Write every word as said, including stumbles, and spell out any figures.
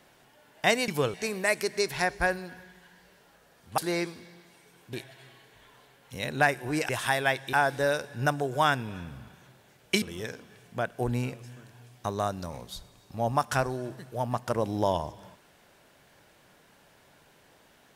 Anything negative happen, Muslim, yeah, like we highlight other number one, yeah, but only Allah knows. Wa makaru wa makarallah.